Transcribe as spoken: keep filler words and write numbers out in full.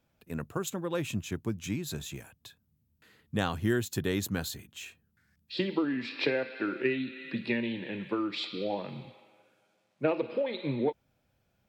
in a personal relationship with Jesus yet. Now, here's today's message. Hebrews chapter eight, beginning in verse one. Now, the point in what